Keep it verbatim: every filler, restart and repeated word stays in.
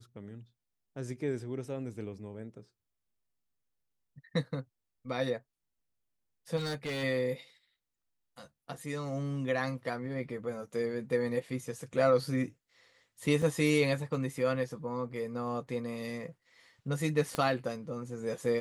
camiones. Así que de seguro estaban desde los noventas. Vaya, suena que ha, ha sido un gran cambio y que, bueno, te, te beneficias. Claro, si, si es así, en esas condiciones, supongo que no tiene, no sientes falta entonces de hacer